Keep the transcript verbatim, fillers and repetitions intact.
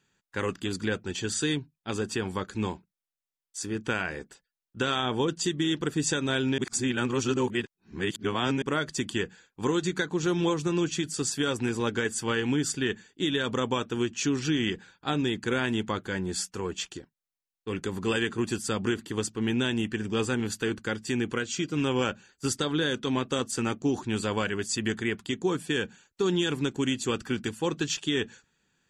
Короткий взгляд на часы, а затем в окно. Светает. Да, вот тебе и профессиональные практики. Вроде как уже можно научиться связно излагать свои мысли или обрабатывать чужие, а на экране пока не строчки. Только в голове крутятся обрывки воспоминаний, и перед глазами встают картины прочитанного, заставляя то мотаться на кухню, заваривать себе крепкий кофе, то нервно курить у открытой форточки,